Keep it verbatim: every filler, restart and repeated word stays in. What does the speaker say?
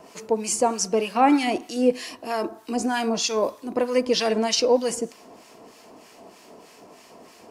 по місцям зберігання. І ми знаємо, що, на превеликий жаль, в нашій області